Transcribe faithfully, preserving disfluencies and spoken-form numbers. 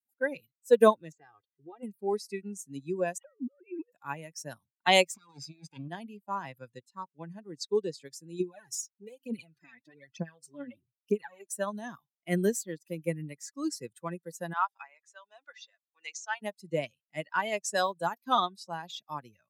grade. So don't miss out. One in four students in the U S are learning with I X L. I X L is used in ninety-five of the top one hundred school districts in the U S. Make an impact on your child's learning. Get I X L now. And listeners can get an exclusive twenty percent off I X L membership when they sign up today at I X L dot com slash audio.